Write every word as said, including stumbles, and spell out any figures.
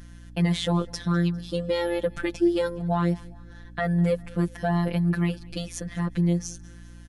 In a short time he married a pretty young wife, and lived with her in great peace and happiness.